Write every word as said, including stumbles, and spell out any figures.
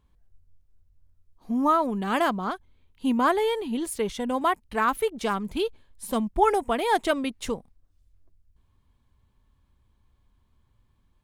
હું આ ઉનાળામાં હિમાલયન હિલ સ્ટેશનોમાં ટ્રાફિક જામથી સંપૂર્ણપણે અચંબિત છું!